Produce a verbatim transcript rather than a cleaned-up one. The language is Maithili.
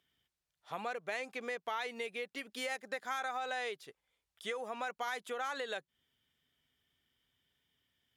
हमर बैंकमे पाइ नेगेटिव किएक देखा रहल अछि? क्यौ हमर पाइ चोरा लेलक?